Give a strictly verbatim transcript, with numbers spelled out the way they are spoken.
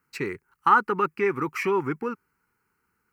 છે. આ તબક્કે વૃક્ષો વિપુલ